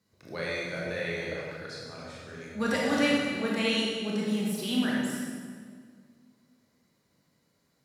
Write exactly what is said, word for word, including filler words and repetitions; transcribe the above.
way a day of cursing on a stream. Would they would they would they would they be in steamers?